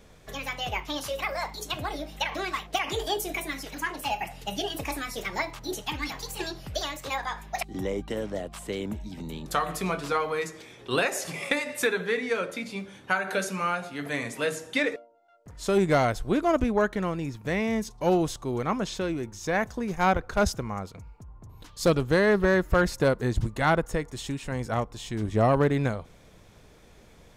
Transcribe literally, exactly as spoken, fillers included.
Beginners out there that are paying shoes, and I love each and every one of you that are doing like, that are getting into customized shoes. I'm talking to say that first. That's getting into customized shoes. I love each and every one of y'all. Keep sending me D Ms, you know, about what later that same evening. Talking too much as always. Let's get to the video teaching how to customize your Vans. Let's get it. So you guys, we're going to be working on these Vans old school, and I'm going to show you exactly how to customize them. So the very, very first step is we got to take the shoestrings out the shoes. You already know.